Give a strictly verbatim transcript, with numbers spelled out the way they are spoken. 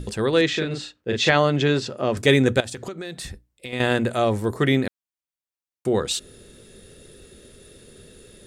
to relations, the challenges of getting the best equipment, and of recruiting a force.